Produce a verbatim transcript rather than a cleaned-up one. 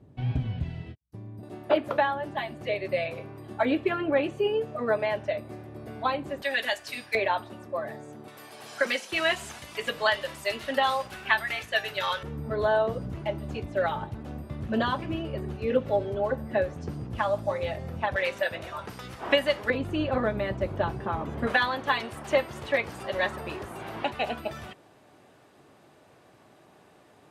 It's Valentine's Day today. Are you feeling racy or romantic? Wine Sisterhood has two great options for us. Promiscuous is a blend of Zinfandel, Cabernet Sauvignon, Merlot, and Petite Sirah. Monogamy is a beautiful North Coast, California Cabernet Sauvignon. Visit racy or romantic dot com for Valentine's tips, tricks, and recipes.